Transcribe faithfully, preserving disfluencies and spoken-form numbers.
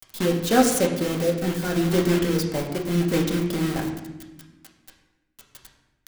He had just secured it and hurried it into his pocket when Frederick came back.